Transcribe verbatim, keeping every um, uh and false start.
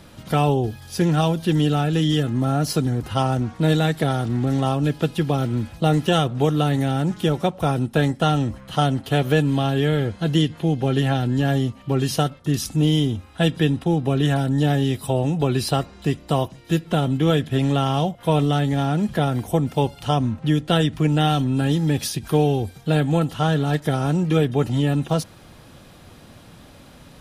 เก้าซึ่งเฮาจะมีรายละเอียดมาเสนอทานในรายการเมืองลาวในปัจจุบันหลังจากบทรายงานเกี่ยวกับการแต่งตั้งท่านแคเวนไมเออร์อดีตผู้บริหารใหญ่บริษัทดิสนีย์ให้เป็นผู้บริหารใหญ่ของบริษัท TikTok ติดตามด้วยเพลงลาวก่อนรายงานการค้นพบถ้ำอยู่ใต้พื้นน้ำในเม็กซิโกและม่วนท้ายรายการด้วยบทเรียนภาษา